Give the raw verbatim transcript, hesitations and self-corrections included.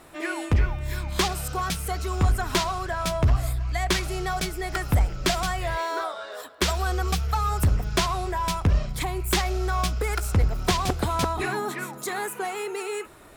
Whole squad said you was a hodo. Let Breezy know these niggas ain't loyal. Blowing on my phone, took my phone out. Can't take no bitch, nigga phone call. You just play me.